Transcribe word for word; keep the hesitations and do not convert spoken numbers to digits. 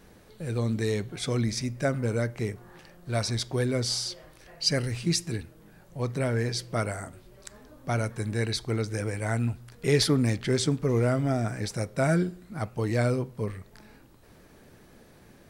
eh, donde solicitan, ¿verdad?, que las escuelas se registren otra vez para, para atender escuelas de verano. Es un hecho, es un programa estatal apoyado por